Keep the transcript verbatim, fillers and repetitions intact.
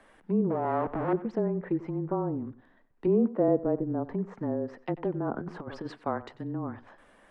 Meanwhile, the rivers are increasing in volume, being fed by the melting snows at their mountain sources far to the north.